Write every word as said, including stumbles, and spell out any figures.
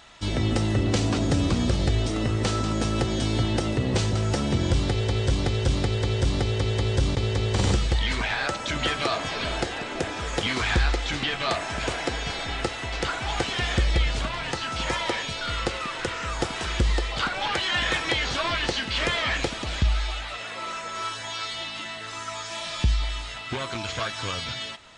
Welcome to Fight Club.